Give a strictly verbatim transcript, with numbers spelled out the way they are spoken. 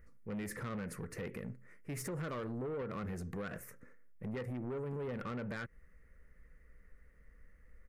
when these comments were taken. He still had our Lord on his breath, and yet he willingly and unabashed